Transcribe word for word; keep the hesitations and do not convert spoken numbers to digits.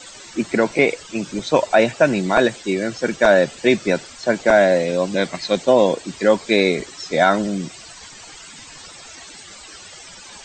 y creo que incluso hay hasta animales que viven cerca de Pripyat, cerca de donde pasó todo, y creo que se han